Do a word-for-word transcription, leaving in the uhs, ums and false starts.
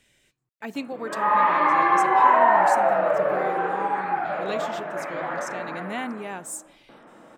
I think what we're talking about is a, is a pattern or something that's a very long a relationship that's very long-standing. And then, yes,